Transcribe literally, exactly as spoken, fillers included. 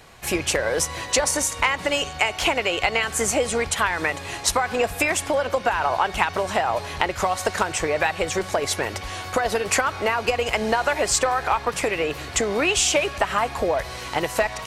Futures. Justice Anthony Kennedy announces his retirement, sparking a fierce political battle on Capitol Hill and across the country about his replacement. President Trump now getting another historic opportunity to reshape the high court and effect